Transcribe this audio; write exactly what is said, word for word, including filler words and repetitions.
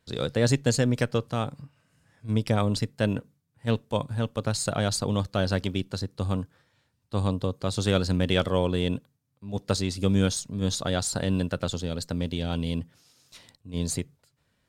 asioita. Ja sitten se, mikä, tota, mikä on sitten helppo, helppo tässä ajassa unohtaa, ja säkin viittasit tuohon tohon, tota, sosiaalisen median rooliin, mutta siis jo myös, myös ajassa ennen tätä sosiaalista mediaa, niin, niin sit